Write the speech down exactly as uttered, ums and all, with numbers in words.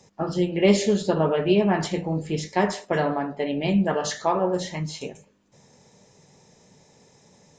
Els ingressos de l'abadia van ser confiscats per al manteniment de l'escola de Saint-Cyr.